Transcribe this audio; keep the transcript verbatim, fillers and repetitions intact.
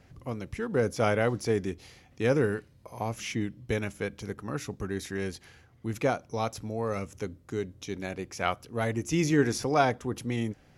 On the purebred side, I would say the, the other offshoot benefit to the commercial producer is we've got lots more of the good genetics out there, right? It's easier to select, which means